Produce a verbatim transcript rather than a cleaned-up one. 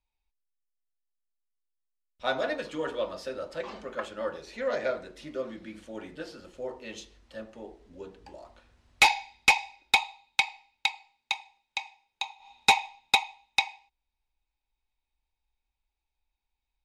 Hi, my name is George Balmaceda, Tycoon Percussion Artist. Here I have the T W B forty. This is a four inch tempo wood block.